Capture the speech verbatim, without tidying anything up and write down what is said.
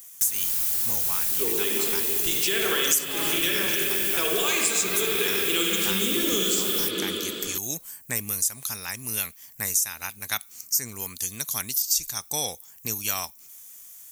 สี่เมื่อวานนี้นะครับที่ generate heat energy. Now why is this a good thing? You know you can use การเหยียดผิวในเมืองสำคัญหลายเมืองในสหรัฐนะครับซึ่งรวมถึงนครชิคาโกนิวยอร์ก